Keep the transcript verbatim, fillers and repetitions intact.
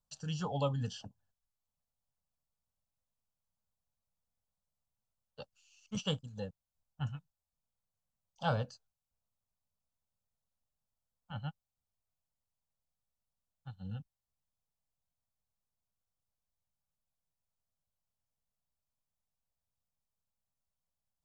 Araştırıcı olabilir. Ya, şu şekilde. Hı hı. Evet. Hı hı. Hı hı.